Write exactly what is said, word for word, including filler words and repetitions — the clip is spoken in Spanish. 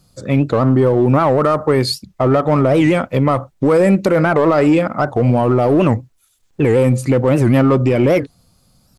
En cambio, uno ahora pues habla con la I A, es más, puede entrenar a la I A a cómo habla uno. Le, le puede enseñar los dialectos,